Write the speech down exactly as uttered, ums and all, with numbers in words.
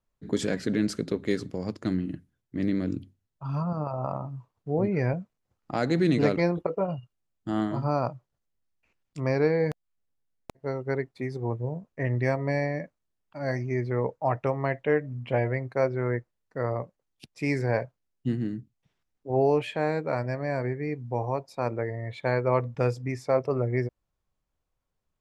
कुछ एक्सीडेंट्स के तो केस बहुत कम ही है, मिनिमल। हाँ वही है। आगे भी निकाल। लेकिन पता, हाँ। हाँ, मेरे अगर एक चीज़ बोलूँ, इंडिया में अ, ये जो ऑटोमेटेड ड्राइविंग का जो एक चीज़ है, हम्म हम्म। वो शायद आने में अभी भी बहुत साल लगेंगे, शायद और दस बीस साल तो लगे।